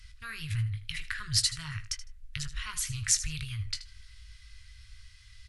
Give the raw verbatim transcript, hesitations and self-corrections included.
nor even, if it comes to that, as a passing expedient.